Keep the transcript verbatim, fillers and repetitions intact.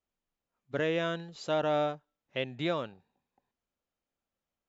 Brian, Sarah, and Dion.